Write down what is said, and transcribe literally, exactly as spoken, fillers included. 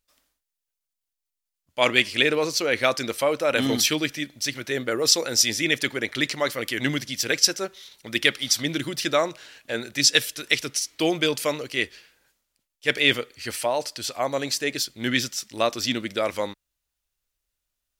Een paar weken geleden was het zo. Hij gaat in de fout daar. Hij mm. verontschuldigt zich meteen bij Russell. En sindsdien heeft hij ook weer een klik gemaakt van oké, okay, nu moet ik iets rechtzetten. Want ik heb iets minder goed gedaan. En het is echt het toonbeeld van oké, okay, ik heb even gefaald, tussen aanhalingstekens. Nu is het laten zien hoe ik daarvan